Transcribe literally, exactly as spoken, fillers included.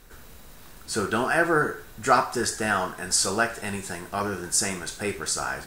So don't ever drop this down and select anything other than same as paper size.